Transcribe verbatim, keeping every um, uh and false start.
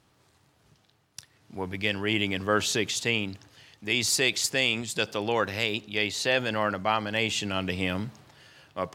We'll begin reading in verse sixteen. These six things doth the Lord hate, yea, seven are an abomination unto him.